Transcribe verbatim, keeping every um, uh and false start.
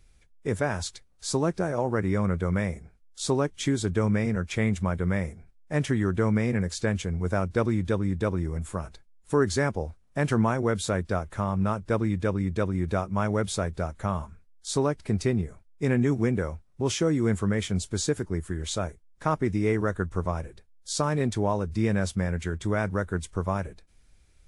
If asked, select I already own a domain. Select choose a domain or change my domain. Enter your domain and extension without www in front. For example, enter my website dot com, not w w w dot my website dot com. Select continue. In a new window, we'll show you information specifically for your site. Copy the A record provided. Sign in to Wallet D N S Manager to add records provided.